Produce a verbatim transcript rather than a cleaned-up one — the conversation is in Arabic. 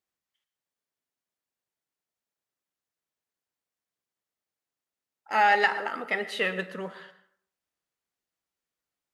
آآ لأ، لأ ما كانتش بتروح.